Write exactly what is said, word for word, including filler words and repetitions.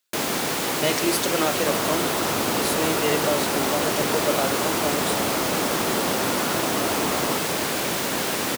मैं एक लिस्ट बना के रखता हूँ, इसमें मेरे पास होगा, मैं तुमको बता देता हूँ कौन सा।